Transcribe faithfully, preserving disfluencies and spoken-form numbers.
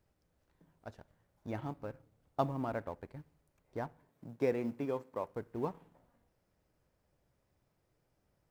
अच्छा, यहाँ पर अब हमारा टॉपिक है क्या, guarantee of profit to a